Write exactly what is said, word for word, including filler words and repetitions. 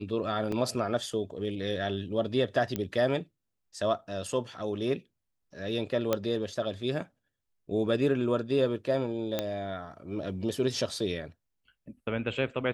دور عن المصنع نفسه، الورديه بتاعتي بالكامل سواء صبح او ليل، ايا كان الورديه اللي بشتغل فيها، وبدير الورديه بالكامل بمسؤوليتي الشخصيه يعني. طب انت شايف طبيعه